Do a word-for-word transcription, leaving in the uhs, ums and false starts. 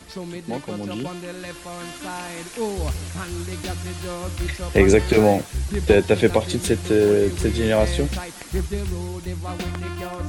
Exactement. T'as, t'as fait partie de cette, euh, de cette génération?